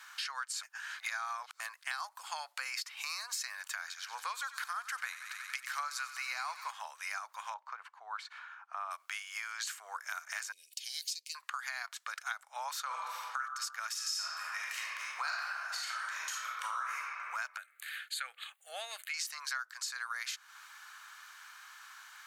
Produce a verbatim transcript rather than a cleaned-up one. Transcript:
shorts, yeah, and alcohol-based hand sanitizers. Well, those are contraband because of the alcohol. The alcohol could, of course, uh, be used for uh, as an intoxicant, perhaps, but I've also heard it discussed as something that can be weaponized, turned into a burning weapon. So all of these things are consideration.